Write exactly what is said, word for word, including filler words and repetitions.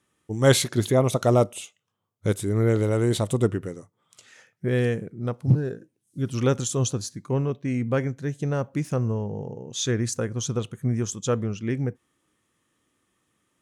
Ο Μέση, Κριστιάνο στα καλά τους. Έτσι, είναι δηλαδή σε αυτό το επίπεδο. Ε, να πούμε για τους λάτρες των στατιστικών ότι η Bayern τρέχει και ένα απίθανο σερί στα εκτός έδρας παιχνίδια στο Champions League με